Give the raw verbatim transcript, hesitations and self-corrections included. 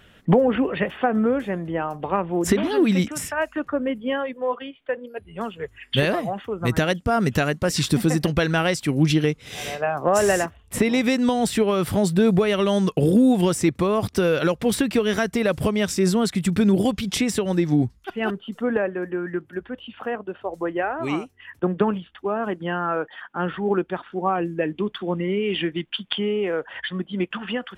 Bonjour, j'ai, fameux, j'aime bien, bravo. C'est bien, Willy. C'est que ça, que comédien, humoriste, animateur. Je, je fais pas grand-chose. Mais t'arrêtes pas, mais t'arrêtes pas. Si je te faisais ton palmarès, tu rougirais. Oh là là, oh là là. C'est l'événement sur France deux. Bois-Irlande rouvre ses portes. Alors pour ceux qui auraient raté la première saison, est-ce que tu peux nous repitcher ce rendez-vous ? C'est un petit peu la, le, le, le, le petit frère de Fort Boyard. Oui. Donc dans l'histoire, eh bien, euh, un jour le père Fouras a le dos tourné. Et je vais piquer. Euh, je me dis mais d'où vient tout